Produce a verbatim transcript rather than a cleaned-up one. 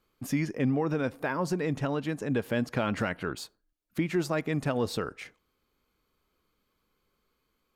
and more than a thousand intelligence and defense contractors. Features like IntelliSearch,